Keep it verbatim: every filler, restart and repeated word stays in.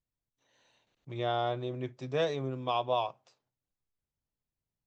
يعني من ابتدائي من مع بعض.